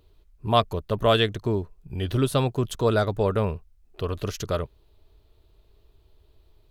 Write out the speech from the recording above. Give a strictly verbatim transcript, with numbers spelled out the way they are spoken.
మా కొత్త ప్రాజెక్టుకు నిధులు సమకూర్చుకోలేకపోవడం దురదృష్టకరం.